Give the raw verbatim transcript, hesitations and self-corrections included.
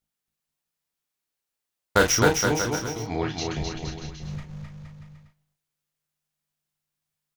Хочу мультики.